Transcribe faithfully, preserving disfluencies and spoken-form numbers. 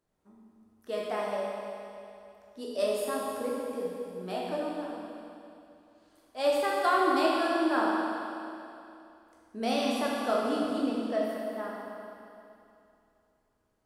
कहता है कि ऐसा कृत्य मैं करूँगा, ऐसा काम मैं करूँगा, मैं ऐसा कभी भी नहीं कर सकता।